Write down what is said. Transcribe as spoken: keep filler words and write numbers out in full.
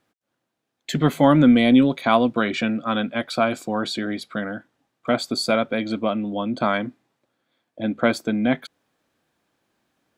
To perform the manual calibration on an X I four series printer, press the Setup Exit button one time and press the next